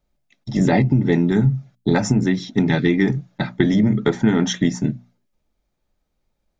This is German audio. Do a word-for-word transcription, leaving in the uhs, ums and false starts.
Die Seitenwände lassen sich in der Regel nach Belieben öffnen und schließen.